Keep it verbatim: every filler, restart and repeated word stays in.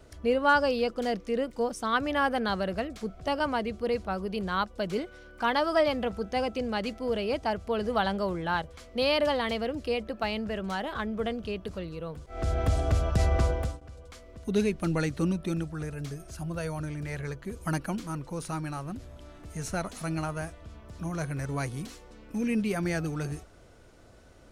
நிர்வாக இயக்குனர் திரு கோ சாமிநாதன் அவர்கள் புத்தக மதிப்புரை பகுதி நாற்பதில் கனவுகள் என்ற புத்தகத்தின் மதிப்பு உரையை தற்பொழுது வழங்க உள்ளார். நேயர்கள் அனைவரும் கேட்டு பயன்பெறுமாறு அன்புடன் கேட்டுக்கொள்கிறோம். புதுகை பண்பலை தொண்ணூற்றி ஒன்று புள்ளி ரெண்டு சமுதாய வானொலி நேயர்களுக்கு வணக்கம். நான் கோ சாமிநாதன், எஸ் ஆர் அரங்கநாத நூலக நிர்வாகி. நூலின்றி அமையாது உலகு